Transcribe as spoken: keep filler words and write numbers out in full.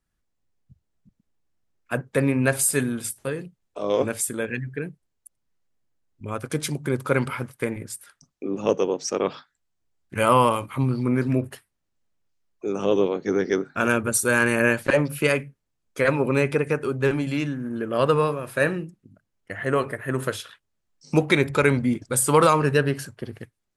حد تاني نفس الستايل اه. ونفس الاغاني وكده؟ ما اعتقدش ممكن يتقارن بحد تاني يا اسطى. الهضبة بصراحة. اه محمد منير ممكن. الهضبة كده كده. انا بس يعني انا فاهم فيها كام اغنيه كده كانت قدامي ليه للهضبه، فاهم؟ كان حلو، كان حلو فشخ. ممكن يتقارن بيه، بس برضه عمرو دياب يكسب كده كده.